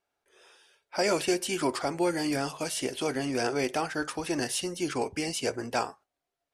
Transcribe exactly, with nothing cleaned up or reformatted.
还有些技术传播人员和写作人员为当时出现的新技术编写文档。